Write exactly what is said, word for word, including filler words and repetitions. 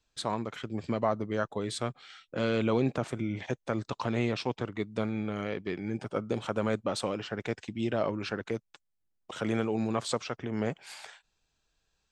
عندك خدمة ما بعد بيع كويسة. آه، لو انت في الحتة التقنية شاطر جدا، آه، بان انت تقدم خدمات بقى سواء لشركات كبيرة او لشركات خلينا نقول منافسة بشكل ما.